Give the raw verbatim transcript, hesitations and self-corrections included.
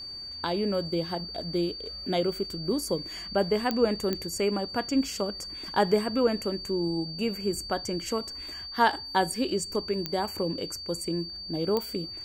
uh, you know, the the Nairobi to do so. But the hubby went on to say, my parting shot, uh, the hubby went on to give his parting shot her, as he is stopping there from exposing Nairobi.